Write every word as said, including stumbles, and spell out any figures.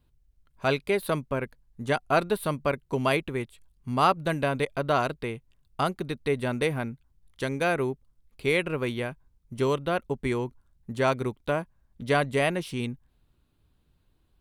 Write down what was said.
ਹਲਕੇ ਸੰਪਰਕ ਜਾਂ ਅਰਧ ਸੰਪਰਕ ਕੁਮਾਈਟ ਵਿੱਚ ਮਾਪਦੰਡਾਂ ਦੇ ਅਧਾਰ ਤੇ ਅੰਕ ਦਿੱਤੇ ਜਾਂਦੇ ਹਨ ਚੰਗਾ ਰੂਪ, ਖੇਡ ਰਵੱਈਆ, ਜ਼ੋਰਦਾਰ ਉਪਯੋਗ, ਜਾਗਰੂਕਤਾ ਜਾਂ ਜ਼ੈਨਸ਼ੀਨ।